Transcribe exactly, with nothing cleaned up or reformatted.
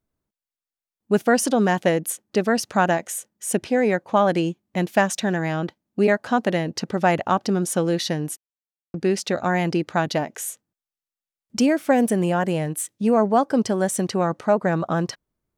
With versatile methods, diverse products, superior quality, and fast turnaround, we are confident to provide optimum solutions to boost your R and D projects. Dear friends in the audience, you are welcome to listen to our program on